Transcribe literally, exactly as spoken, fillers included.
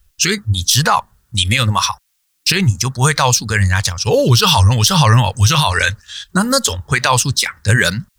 所以你知道你没有那么好，所以你就不会到处跟人家讲说哦，我是好人，我是好人哦，我是好人。那那种会到处讲的人，